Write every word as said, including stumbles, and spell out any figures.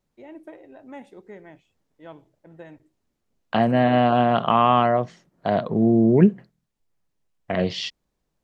يعني ف... لا ماشي اوكي ماشي، يلا ابدأ انت. انا اعرف اقول عشرين